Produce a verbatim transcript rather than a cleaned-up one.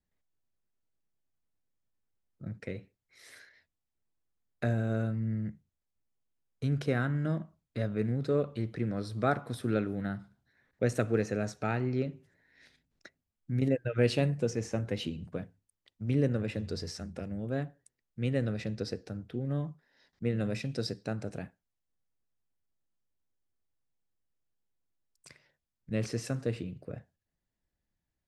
Ok. Ehm, in che anno è avvenuto il primo sbarco sulla Luna? Questa pure se la sbagli. millenovecentosessantacinque, millenovecentosessantanove, millenovecentosettantuno, millenovecentosettantatré. Nel sessantacinque.